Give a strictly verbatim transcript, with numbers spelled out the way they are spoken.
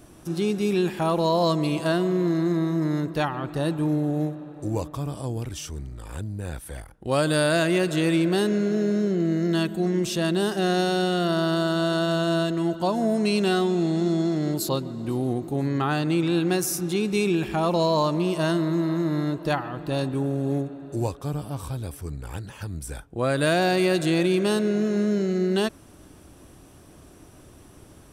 المسجد الحرام أن تعتدوا. وقرأ ورش عن نافع: ولا يجرمنكم شنآن قوم أن صدوكم عن المسجد الحرام أن تعتدوا. وقرأ خلف عن حمزة: ولا يجرمنكم